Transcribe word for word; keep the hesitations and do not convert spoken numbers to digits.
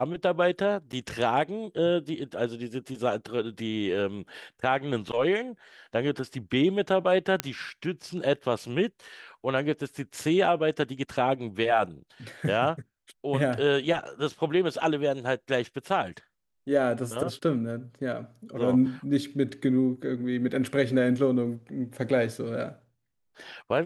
Mitarbeiter, die tragen, äh, die, also die sind diese, die ähm, tragenden Säulen. Dann gibt es die B-Mitarbeiter, die stützen etwas mit. Und dann gibt es die C-Arbeiter, die getragen werden. Ja. Und Ja. äh, ja, das Problem ist, alle werden halt gleich bezahlt. Ja, das, das Ne? stimmt, ne? Ja. Oder So. n- nicht mit genug irgendwie, mit entsprechender Entlohnung im Vergleich, so, ja. Weil